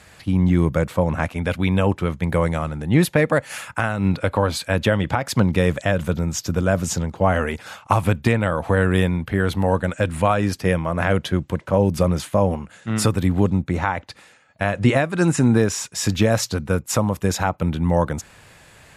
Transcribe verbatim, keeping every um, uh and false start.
he knew about phone hacking that we know to have been going on in the newspaper. And of course, uh, Jeremy Paxman gave evidence to the Leveson inquiry of a dinner wherein Piers Morgan advised him on how to put codes on his phone mm. so that he wouldn't be hacked. Uh, the evidence in this suggested that some of this happened in Morgan's